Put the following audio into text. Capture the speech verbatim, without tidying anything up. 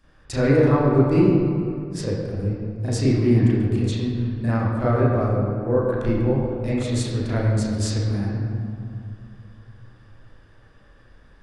"Tell you how it would be," said Billy, as he re-entered the kitchen, now crowded by the work people anxious for tidings of the sick man.